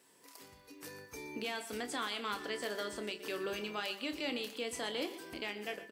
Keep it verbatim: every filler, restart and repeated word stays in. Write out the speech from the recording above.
ഗ്യാസുമ്മ ചായ മാത്രമേ ചില ദിവസം വെക്കുള്ളൂ. ഇനി വൈകിയൊക്കെ എണീക്കുക വെച്ചാൽ രണ്ടടുപ്പ്